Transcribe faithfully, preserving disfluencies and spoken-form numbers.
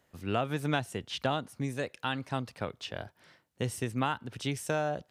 Love is a Message, Dance Music and Counterculture. This is Matt, the producer.